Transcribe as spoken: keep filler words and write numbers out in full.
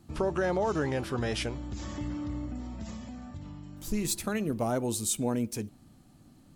program ordering information. Please turn in your Bibles this morning to